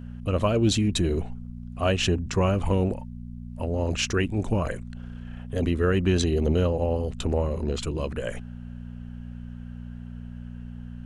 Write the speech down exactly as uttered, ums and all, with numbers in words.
But if I was you two, I should drive home along straight and quiet, and be very busy in the mill all tomorrow, Mister Loveday.